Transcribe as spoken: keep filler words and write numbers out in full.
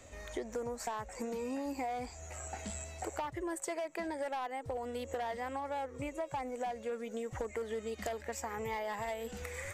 जो दोनों साथ में ही है। तो काफ़ी मस्ती करके नज़र आ रहे हैं पवनदीप राजन और अभी तक कांजीलाल, जो भी न्यू फोटो जो निकल कर सामने आया है।